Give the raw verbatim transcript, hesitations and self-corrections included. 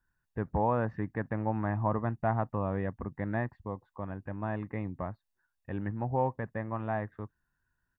te puedo decir que tengo mejor ventaja todavía porque en Xbox con el tema del Game Pass, el mismo juego que tengo en la Xbox